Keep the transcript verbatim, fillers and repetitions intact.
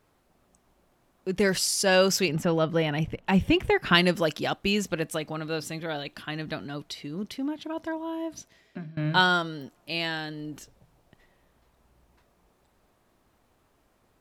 they're so sweet and so lovely. And I think I think they're kind of like yuppies, but it's like one of those things where I like kind of don't know too too much about their lives. Mm-hmm. Um, and